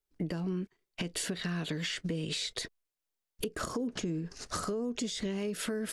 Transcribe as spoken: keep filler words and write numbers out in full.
dan het verradersbeest. Ik groet u, grote schrijver